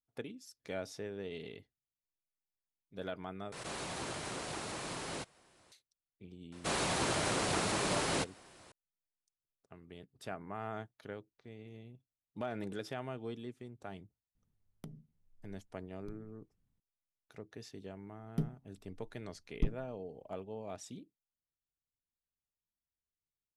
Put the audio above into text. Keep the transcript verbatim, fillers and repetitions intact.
actriz que hace de, de la hermana y también se llama, creo que, bueno, en inglés se llama We Live in Time. En español creo que se llama El tiempo que nos queda o algo así.